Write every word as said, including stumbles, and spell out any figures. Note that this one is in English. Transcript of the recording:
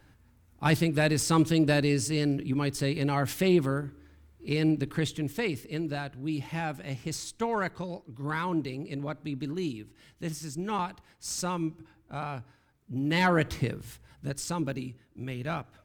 I think that is something that is in, you might say, in our favor in the Christian faith, in that we have a historical grounding in what we believe. This is not some uh, narrative that somebody made up.